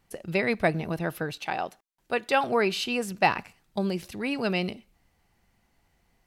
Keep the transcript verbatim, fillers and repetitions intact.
very pregnant with her first child. But don't worry, she is back. Only three women